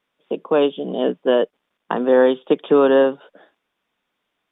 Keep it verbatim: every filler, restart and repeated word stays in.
equation is that I'm very stick-to-itive.